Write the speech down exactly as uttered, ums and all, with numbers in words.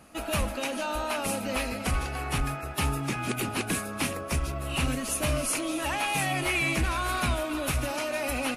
हर सांस मेरी